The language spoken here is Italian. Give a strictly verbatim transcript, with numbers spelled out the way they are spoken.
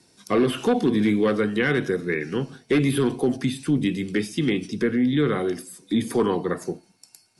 allo scopo di riguadagnare terreno, Edison compì studi ed investimenti per migliorare il, il fonografo.